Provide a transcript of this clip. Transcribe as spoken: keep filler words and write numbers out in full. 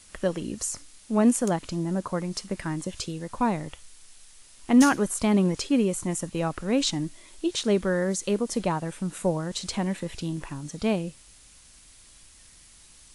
the leaves when selecting them according to the kinds of tea required. And notwithstanding the tediousness of the operation, each laborer is able to gather from four to ten or fifteen pounds a day.